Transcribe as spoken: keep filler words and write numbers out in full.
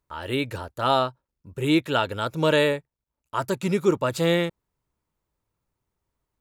आरे घाता, ब्रेक लागनात मरे. आतां कितें करपाचें?